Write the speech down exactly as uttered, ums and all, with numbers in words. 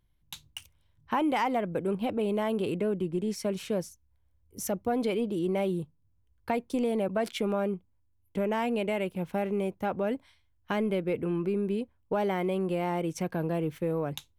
Hande alarba ɗum heɓai nange e dow digiri celsius sapponje ɗiɗi e nayi. Kakkilene baccumon to nange darake farne taɓol hande be ɗum bimbi wala nange yari caka ngari fewol.